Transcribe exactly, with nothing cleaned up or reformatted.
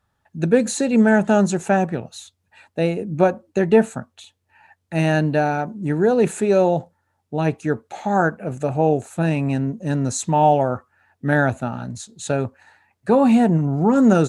The big city marathons are fabulous. They, but they're different. And uh, you really feel like you're part of the whole thing in, in the smaller marathons. So go ahead and run those